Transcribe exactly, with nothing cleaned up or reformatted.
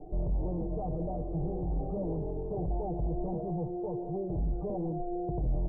When the traffic lights are going, so focused, don't give a fuck where you're going.